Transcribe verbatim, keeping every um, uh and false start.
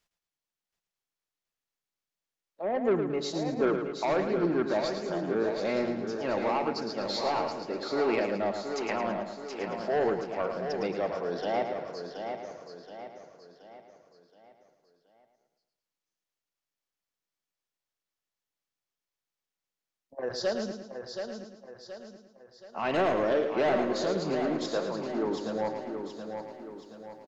And they're missing, they're arguably their best defender, and, you know, Robertson's going to slouch, but they clearly have enough talent in the forward department to make up for his absence. I know, right? Yeah, I mean, the Suns' news definitely feels more, feels more, feels more.